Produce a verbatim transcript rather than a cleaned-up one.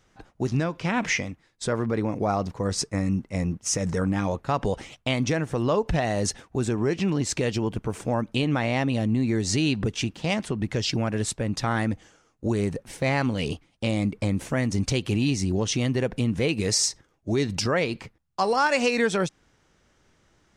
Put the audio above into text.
with no caption. So everybody went wild, of course, and, and said they're now a couple. And Jennifer Lopez was originally scheduled to perform in Miami on New Year's Eve, but she canceled because she wanted to spend time with family and, and friends and take it easy. Well, she ended up in Vegas with Drake. A lot of haters are